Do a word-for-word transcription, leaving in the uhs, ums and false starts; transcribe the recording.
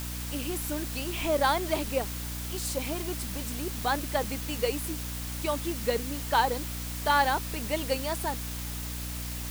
ਇਹ ਸੁਣ ਕੇ ਹੈਰਾਨ ਰਹਿ ਗਿਆ ਕੀ ਸ਼ਹਿਰ ਵਿੱਚ ਬਿਜਲੀ ਬੰਦ ਕਰ ਦਿੱਤੀ ਗਈ ਸੀ ਕਿਉਂਕਿ ਗਰਮੀ ਕਾਰਨ ਤਾਰਾਂ ਪਿਘਲ ਗਈਆਂ ਸਨ।